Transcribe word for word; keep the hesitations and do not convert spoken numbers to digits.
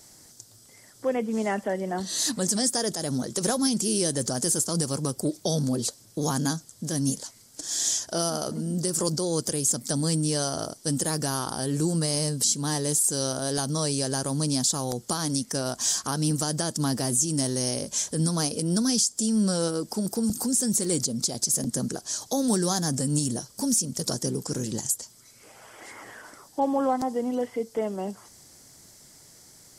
Bună dimineața, Adina! Mulțumesc tare, tare mult! Vreau mai întâi de toate să stau de vorbă cu omul, Oana Dănilă. De vreo două, trei săptămâni întreaga lume și mai ales la noi, la români, așa o panică, am invadat magazinele, nu mai, nu mai știm cum, cum, cum să înțelegem ceea ce se întâmplă. Omul Oana Dănilă, cum simte toate lucrurile astea? Omul Oana Dănilă se teme.